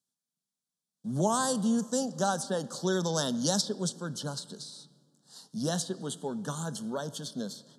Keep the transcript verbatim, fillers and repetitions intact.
Why do you think God said, clear the land? Yes, it was for justice. Yes, it was for God's righteousness